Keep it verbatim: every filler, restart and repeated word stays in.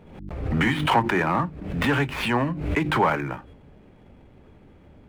Bus trente et un, direction Étoile.